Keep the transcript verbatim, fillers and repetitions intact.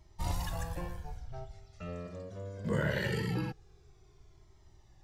Brain.